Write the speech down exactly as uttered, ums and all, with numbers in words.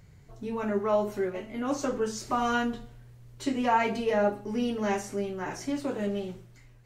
You want to roll through it and also respond to the idea of lean less, lean less. Here's what I mean.